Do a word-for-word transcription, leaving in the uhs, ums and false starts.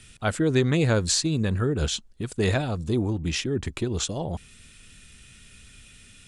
I fear they may have seen and heard us. If they have, they will be sure to kill us all."